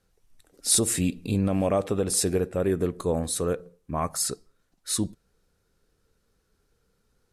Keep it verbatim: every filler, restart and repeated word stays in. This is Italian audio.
Sophie, innamorata del segretario del console, Max, supera